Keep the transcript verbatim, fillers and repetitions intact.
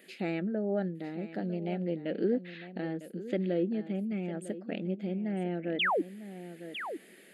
khám luôn, đấy, coi người nam người nữ, ờ, sinh lý như thế nào, sức khỏe như thế nào, rồi